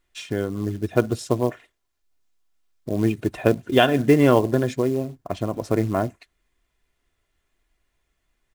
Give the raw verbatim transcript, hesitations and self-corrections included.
مش مش بتحب السفر، ومش بتحب يعني الدنيا واخدانا شوية عشان ابقى صريح معاك.